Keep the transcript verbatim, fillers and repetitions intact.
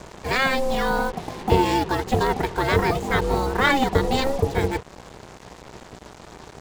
el año, eh, con los chicos de preescolar realizamos radio también.